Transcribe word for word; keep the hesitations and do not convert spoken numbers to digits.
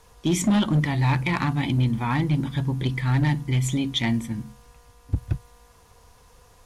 Diesmal unterlag er aber in den Wahlen dem Republikaner Leslie Jansen.